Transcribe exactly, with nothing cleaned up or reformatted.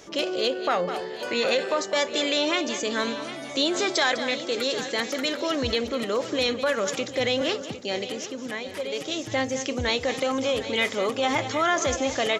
के एक पाव। तो ये एक पाव सफ़ेद तिल लिए हैं जिसे हम तीन से चार मिनट के लिए इस तरह से बिल्कुल मीडियम टू लो फ्लेम पर रोस्टेड करेंगे, यानी कि इसकी भुनाई करें। देखिए इस तरह से इसकी भुनाई करते हुए मुझे एक मिनट हो गया है। थोड़ा सा इसने कलर